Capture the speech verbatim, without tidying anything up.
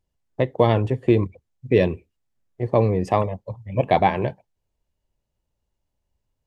khách quan trước khi mà tiền, chứ không thì sau này có thể mất cả bạn đó.